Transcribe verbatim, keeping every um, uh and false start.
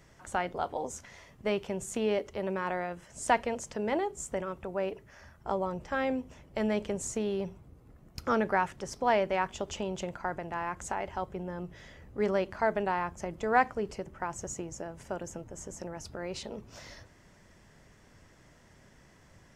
oxide levels. They can see it in a matter of seconds to minutes. They don't have to wait a long time, and they can see on a graph display the actual change in carbon dioxide, helping them relate carbon dioxide directly to the processes of photosynthesis and respiration.